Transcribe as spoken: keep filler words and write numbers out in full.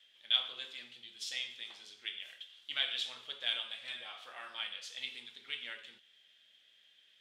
And alkylithium can do the same things as a Grignard. You might just want to put that on the handout for R minus, anything that the Grignard can